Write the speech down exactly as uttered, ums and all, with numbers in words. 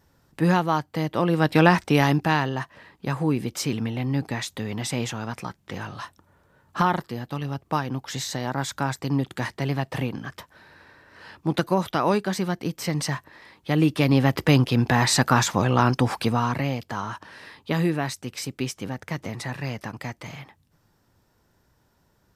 Pyhävaatteet olivat jo lähtiäin päällä ja huivit silmille nykästyinä seisoivat lattialla. Hartiat olivat painuksissa ja raskaasti nytkähtelivät rinnat. Mutta kohta oikasivat itsensä ja likenivät penkin päässä kasvoillaan tuhkivaa Reetaa ja hyvästiksi pistivät kätensä Reetan käteen.